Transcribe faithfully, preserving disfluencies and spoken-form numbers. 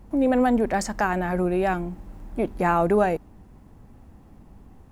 วันนี้มันวันหยุดราชการนะรู้หรือยังหยุดยาวด้วย